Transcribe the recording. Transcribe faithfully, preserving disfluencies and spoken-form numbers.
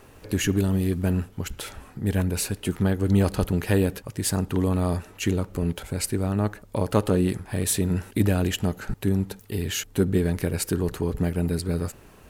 kettős jubileumi évben most mi rendezhetjük meg, vagy mi adhatunk helyet a Tiszántúlon a Csillagpont Fesztiválnak. A tatai helyszín ideálisnak tűnt, és több éven keresztül ott volt megrendezve ez a